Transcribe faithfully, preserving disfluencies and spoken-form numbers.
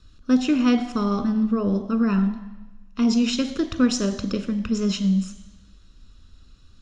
Let your head fall and roll around as you shift the torso to different positions.